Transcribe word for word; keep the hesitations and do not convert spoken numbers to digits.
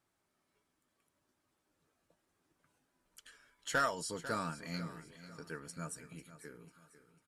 Charles looked on, angry that there was nothing he could do.